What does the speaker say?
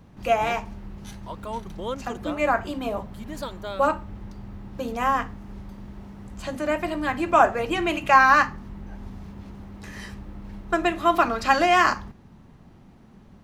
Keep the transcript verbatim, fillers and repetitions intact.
แกฉันเพิ่งได้รับอีเมลว่าปีหน้าฉันจะได้ไปทำงานที่บรอดเวย์ที่อเมริกามันเป็นความฝันของฉันเลยอะ